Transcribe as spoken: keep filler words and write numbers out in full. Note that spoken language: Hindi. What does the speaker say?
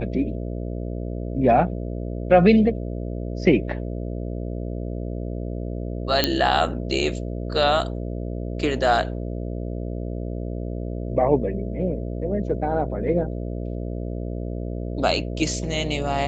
त्रिपाठी या प्रविंद शेख? बल्लाभ देव का किरदार। बाहुबली में तुम्हें सताना पड़ेगा भाई, किसने निभाया